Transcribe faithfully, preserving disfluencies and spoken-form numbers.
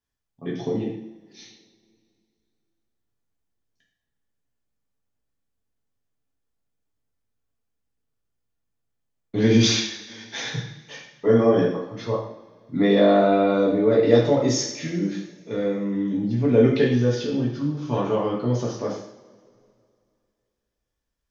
dans les premiers. Oui. Ouais, non, il n'y a pas trop le choix. Mais, euh, mais ouais, et attends, est-ce que, euh, au niveau de la localisation et tout, enfin, genre, comment ça se passe?